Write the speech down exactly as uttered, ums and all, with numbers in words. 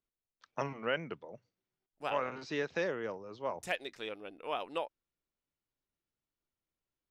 Unrenderable? Well, well, is he ethereal as well? Technically unrenderable. Well, not...